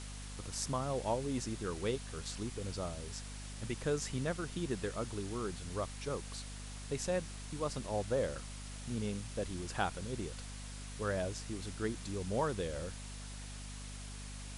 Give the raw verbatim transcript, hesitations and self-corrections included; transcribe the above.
with a smile always either awake or asleep in his eyes, and because he never heeded their ugly words and rough jokes, they said he wasn't all there, meaning that he was half an idiot, whereas he was a great deal more there